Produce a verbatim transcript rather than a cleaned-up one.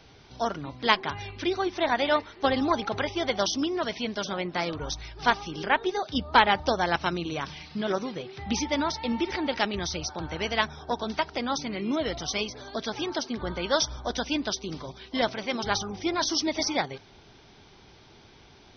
Horno, placa, frigo y fregadero por el módico precio de dos mil novecientos noventa euros. Fácil, rápido y para toda la familia. No lo dude, visítenos en Virgen del Camino seis, Pontevedra, o contáctenos en el nueve ocho seis, ocho cinco dos, ocho cero cinco. Le ofrecemos la solución a sus necesidades.